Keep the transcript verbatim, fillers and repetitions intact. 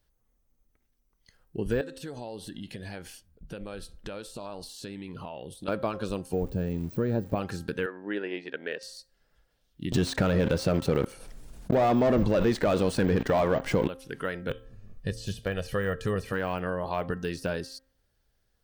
Well, they're the two holes that you can have the most docile seeming holes. No bunkers on fourteen. Three has bunkers, but they're really easy to miss. You just kind of hit some sort of... Well, modern play, these guys all seem to hit driver up short left of the green, but it's just been a three or a two or three iron or a hybrid these days.